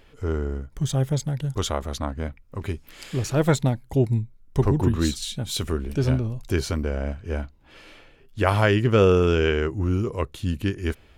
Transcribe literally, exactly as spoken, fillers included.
Øh, på Sci-Fi Snak, ja. På Sci-Fi Snak, ja. Okay. Eller Sci-Fi Snak-gruppen på, på Goodreads. Goodreads, ja. Selvfølgelig. Det er sådan, ja. det, det er sådan, det er, ja. Jeg har ikke været øh, ude og kigge efter